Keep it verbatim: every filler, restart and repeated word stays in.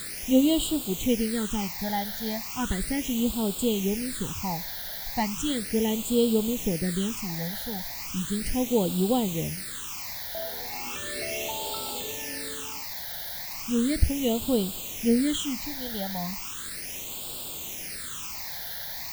纽约市府确定要在格兰街二百三十一号建游民所后，反建格兰街游民所的联署人数已经超过一万人。纽约同源会、纽约市居民联盟